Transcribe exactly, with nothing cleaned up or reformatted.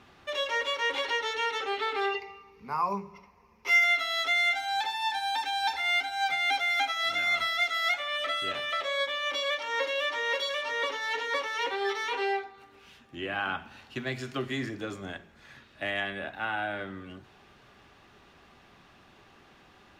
Now. Yeah, he makes it look easy, doesn't it? And um,